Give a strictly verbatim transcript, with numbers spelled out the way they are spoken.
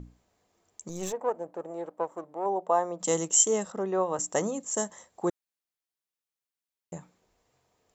ежегодный турнир по футболу памяти алексея хрулева станица куликовская